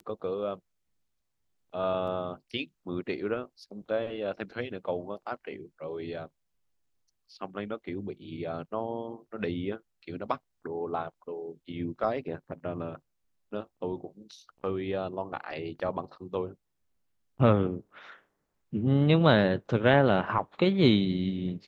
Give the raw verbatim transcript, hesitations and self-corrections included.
có cỡ uh, chín mười triệu đó, xong cái uh, thêm thuế nữa còn có tám triệu rồi. Uh, xong lên nó kiểu bị uh, nó nó đi á, kiểu nó bắt đồ làm đồ nhiều cái kìa, thành ra là đó, tôi cũng hơi uh, lo ngại cho bản thân tôi. Ừ, nhưng mà thực ra là học cái gì